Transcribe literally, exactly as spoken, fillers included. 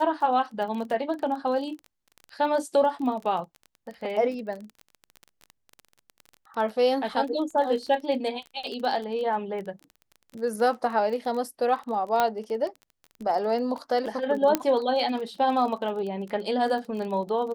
طرحة واحدة، هما تقريبا كانوا حوالي خمس طرح مع بعض، تخيل تقريبا حرفيا عشان حوالي توصل خمس للشكل النهائي بقى اللي هي عاملاه ده. بالظبط حوالي خمس طرح مع بعض كده بألوان مختلفة لحد كلهم. دلوقتي والله انا مش فاهمة هما كانوا يعني كان ايه الهدف من الموضوع،